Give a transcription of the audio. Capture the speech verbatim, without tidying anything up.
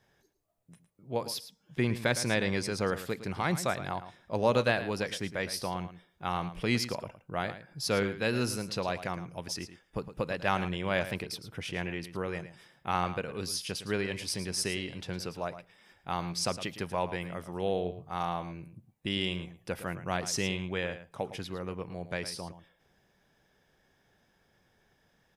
what's been fascinating is, as I reflect in hindsight now, a lot of that was actually based on um, please God, right? So that isn't to like um, obviously put, put that down in any way. I think it's, Christianity is brilliant, um, but it was just really interesting to see in terms of like um, subjective well-being overall um, being different, right? Seeing where cultures were a little bit more based on